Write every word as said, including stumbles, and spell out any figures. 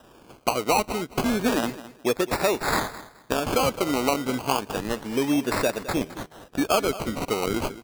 by watching T V with its host. Now, aside from the London haunting of Louis the Seventeenth, the other two stories